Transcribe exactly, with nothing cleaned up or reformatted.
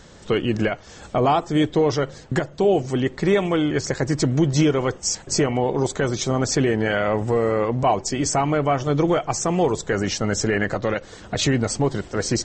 что и для Латвии тоже. Готов ли Кремль, если хотите, будировать тему русскоязычного населения в Балтии? И самое важное другое, а само русскоязычное население, которое, очевидно, смотрит российские